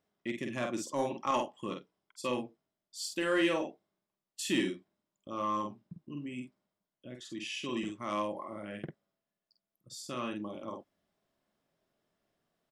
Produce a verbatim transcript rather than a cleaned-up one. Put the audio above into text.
it can have its own output. So stereo two. Um, let me actually show you how I assign my output.